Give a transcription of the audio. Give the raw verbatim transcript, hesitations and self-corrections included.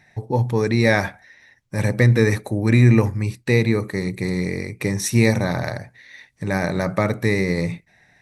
Vos podrías de repente descubrir los misterios que, que, que encierra la, la parte